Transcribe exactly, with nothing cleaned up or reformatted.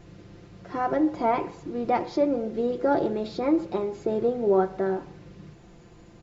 carbon tax reduction in vehicle emissions and saving water